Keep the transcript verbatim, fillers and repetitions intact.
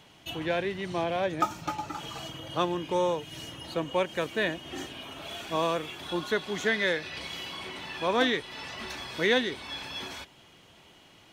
पुजारी जी महाराज हैं, हम उनको संपर्क करते हैं और उनसे पूछेंगे। बाबा जी, भैया जी,